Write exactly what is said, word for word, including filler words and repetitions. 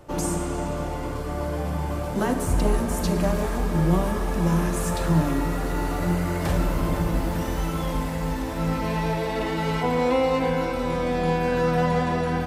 Let's dance together one last time.